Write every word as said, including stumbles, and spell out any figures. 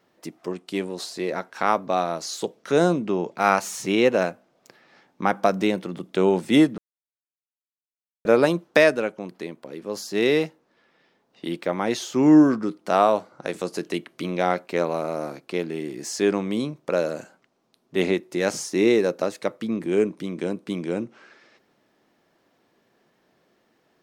porque você acaba socando a cera mais para dentro do teu ouvido, ela empedra com o tempo, aí você fica mais surdo, tal, aí você tem que pingar aquela, aquele cerumim para derreter a cera, tal, ficar pingando, pingando, pingando.